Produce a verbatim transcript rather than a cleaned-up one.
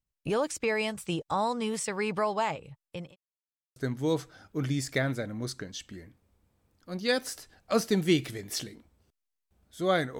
You'll experience the all-new Cerebral Way in dem Wurf und ließ gern seine Muskeln spielen. Und jetzt aus dem Weg, Winzling. So ein